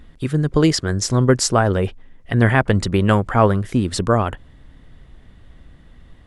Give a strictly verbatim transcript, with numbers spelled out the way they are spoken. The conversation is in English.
Even the policemen slumbered slyly, and there happened to be no prowling thieves abroad.